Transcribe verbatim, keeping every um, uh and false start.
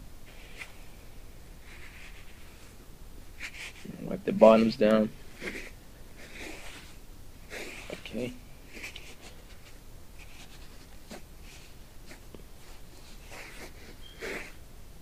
Wipe the bottoms down. Okay.